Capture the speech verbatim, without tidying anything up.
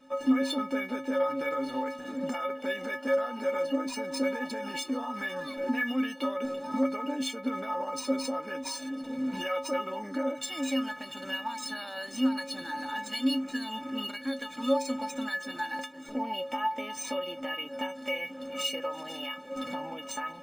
Noi suntem veterani de război, dar pe veterani de război se înțelege niște oameni nemuritori. Vă doresc și dumneavoastră să aveți viață lungă. Ce înseamnă pentru dumneavoastră Ziua Națională? Ați venit îmbrăcată frumos în costum național astăzi. Unitate, solidaritate și România. La mulți ani!